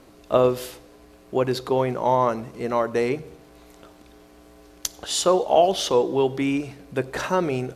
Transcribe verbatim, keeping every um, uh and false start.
of what is going on in our day, so also will be the coming